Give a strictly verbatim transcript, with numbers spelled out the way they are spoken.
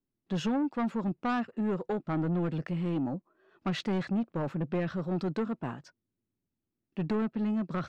De zon kwam voor een paar uur op aan de noordelijke hemel, maar steeg niet boven de bergen rond het dorp uit. De dorpelingen brachten